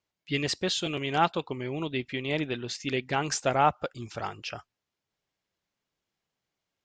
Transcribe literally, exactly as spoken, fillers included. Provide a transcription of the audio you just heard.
Viene spesso nominato come uno dei pionieri dello stile gangsta rap in Francia.